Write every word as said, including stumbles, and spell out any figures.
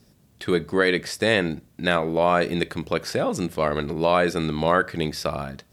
to a great extent, now lie in the complex sales environment, lies on the marketing side